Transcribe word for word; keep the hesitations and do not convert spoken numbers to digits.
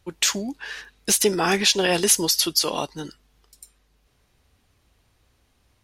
Otoo ist dem magischen Realismus zuzuordnen.